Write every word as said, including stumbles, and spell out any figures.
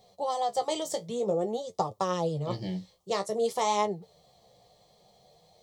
กลัวเราจะไม่รู้สึกดีเหมือนวันนี้อีกต่อไปเนาะอยากจะมีแฟน